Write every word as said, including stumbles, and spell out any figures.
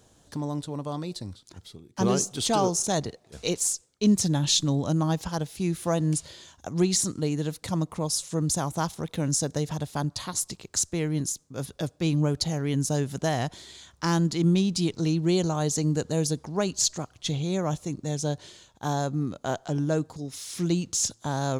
come along to one of our meetings. Absolutely. Can and I as Charles said, yeah. it's international, and I've had a few friends recently that have come across from South Africa and said they've had a fantastic experience of, of being Rotarians over there, and immediately realising that there's a great structure here. I think there's a um, a, a local fleet uh,